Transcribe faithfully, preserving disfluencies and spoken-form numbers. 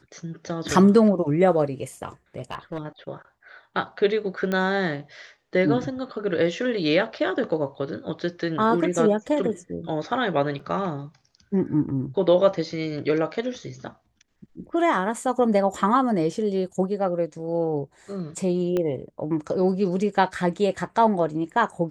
진짜 좋아. 감동으로 울려버리겠어, 내가. 좋아, 좋아. 아, 그리고 그날 내가 응. 생각하기로 애슐리 예약해야 될 것 같거든? 어쨌든 아, 그치. 우리가 예약해야 좀, 되지. 어, 사람이 많으니까. 응, 응, 응. 그거 너가 대신 연락해 줄 수 있어? 그래, 알았어. 그럼 내가 광화문 애슐리 거기가 그래도 응. 제일, 음, 그 여기 우리가 가기에 가까운 거리니까